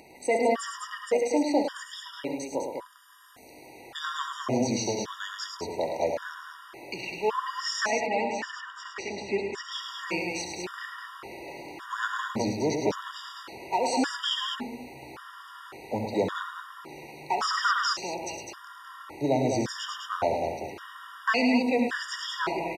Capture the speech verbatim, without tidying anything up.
Segment sechsundvierzig. Facebook. Ich wohne seit neunzehnhundertsechsundvierzig. Aus und ihr Ausfahrt. Wie lange sie gearbeitet? einundfünfzig Jahre.